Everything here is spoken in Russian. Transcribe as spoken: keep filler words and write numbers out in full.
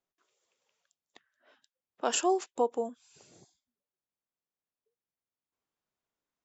пошел в попу